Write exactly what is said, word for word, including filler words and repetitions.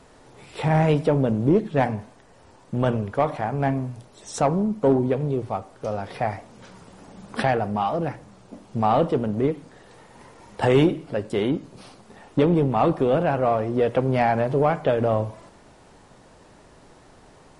khai cho mình biết rằng mình có khả năng sống tu giống như Phật, gọi là khai. Khai là mở ra, mở cho mình biết. Thị là chỉ, giống như mở cửa ra rồi, giờ trong nhà này nó quá trời đồ,